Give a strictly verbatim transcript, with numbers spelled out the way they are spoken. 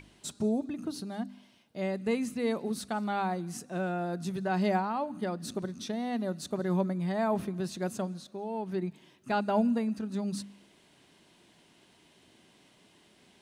públicos, né? É, desde os canais uh, de vida real, que é o Discovery Channel, o Discovery Home and Health, Investigação Discovery, cada um dentro de um...